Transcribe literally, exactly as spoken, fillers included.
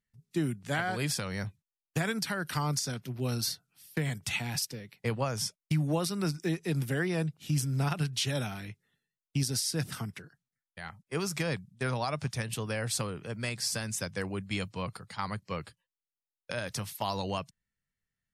Dude, that I believe so, yeah. That entire concept was fantastic. It was. He wasn't a, in the very end, he's not a Jedi. He's a Sith hunter. Yeah, it was good. There's a lot of potential there, so it, it makes sense that there would be a book or comic book uh, to follow up